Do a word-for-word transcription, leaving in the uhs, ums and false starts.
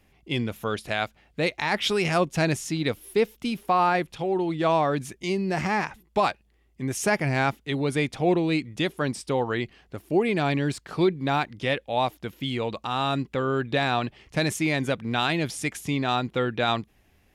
in the first half. They actually held Tennessee to fifty-five total yards in the half. But in the second half, it was a totally different story. The 49ers could not get off the field on third down. Tennessee ends up nine of sixteen on third down.